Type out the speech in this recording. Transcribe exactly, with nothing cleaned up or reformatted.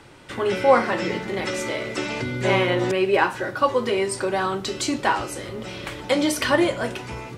twenty-four hundred the next day, and maybe after a couple days go down to two thousand, and just cut it like